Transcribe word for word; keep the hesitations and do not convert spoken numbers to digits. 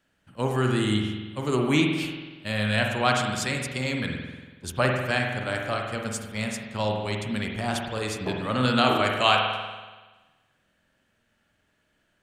over the over the week, and after watching the Saints game, and despite the fact that I thought Kevin Stefanski called way too many pass plays and didn't run it enough, I thought